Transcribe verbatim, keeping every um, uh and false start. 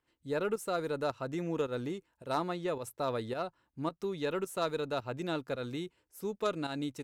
ಎರಡು ಸಾವಿರದ ಹದಿಮೂರರಲ್ಲಿ ರಾಮಯ್ಯ ವಸ್ತಾವಯ್ಯ ಮತ್ತು ಎರಡು ಸಾವಿರದ ಹದಿನಾಲ್ಕರಲ್ಲಿ ಸೂಪರ್ ನಾನಿ